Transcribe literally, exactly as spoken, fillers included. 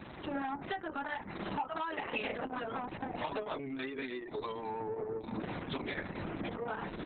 仲有，即係佢覺得學多樣嘢咁樣咯。我都問你哋嗰個中嘅。